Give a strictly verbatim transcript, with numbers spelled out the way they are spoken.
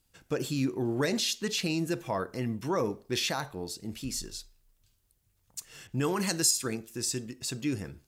but he wrenched the chains apart and broke the shackles in pieces. No one had the strength to subdue him.